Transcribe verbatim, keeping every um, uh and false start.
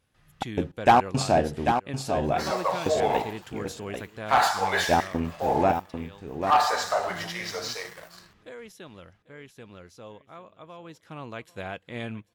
to better their lives. The and so I'm really kind of gravitated towards stories like that. Down to the left, and to the left. Process by which Jesus saved us. Very similar, very similar. So I, I've always kind of liked that. And